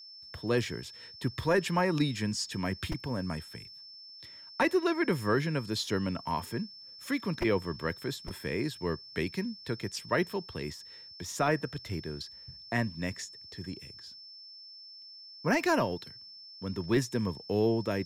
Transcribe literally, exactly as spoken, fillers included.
pleasures, to pledge my allegiance to my people and my faith. I delivered a version of the sermon often, frequently over breakfast buffets where bacon took its rightful place beside the potatoes and next to the eggs. When I got older, when the wisdom of old I